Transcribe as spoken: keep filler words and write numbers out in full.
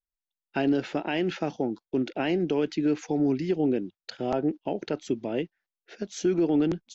Eine Vereinfachung und eindeutige Formulierungen tragen auch dazu bei, Verzögerungen